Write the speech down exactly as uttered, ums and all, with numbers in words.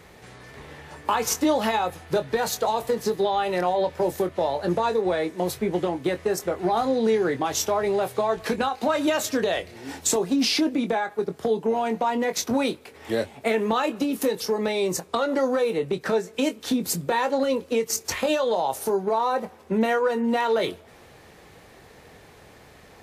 I still have the best offensive line in all of pro football. And by the way, most people don't get this, but Ronald Leary, my starting left guard, could not play yesterday. So he should be back with a pulled groin by next week. Yeah. And my defense remains underrated because it keeps battling its tail off for Rod Marinelli.